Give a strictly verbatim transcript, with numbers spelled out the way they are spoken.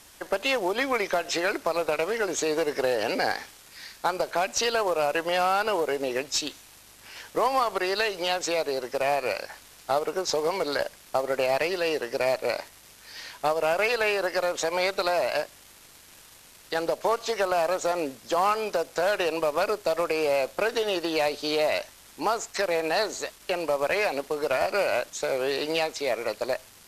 பற்றிய ஒலி ஒளி காட்சிகள் பல தடவைகள் செய்திருக்கிறேன். அந்த காட்சியில் ஒரு அருமையான ஒரு நிகழ்ச்சி. ரோமாபுரியில் இஞ்ஞாசியார் இருக்கிறார். அவருக்கு சுகம் இல்லை. அவருடைய அறையில் இருக்கிறார். அவர் அறையில் இருக்கிற சமயத்தில் அந்த போர்ச்சுகல் அரசன் ஜான் த தேர்ட் என்பவர் தன்னுடைய பிரதிநிதியாகிய மஸ்கரெனஸ் என்பவரை அனுப்புகிறார் இஞ்ஞாசியாரிடத்தில்.